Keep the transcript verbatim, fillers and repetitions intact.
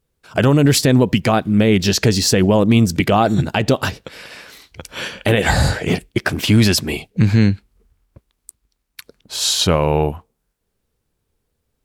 I don't understand what begotten may just because you say, well, it means begotten. I don't, I, and it, it, it confuses me. Mm-hmm. So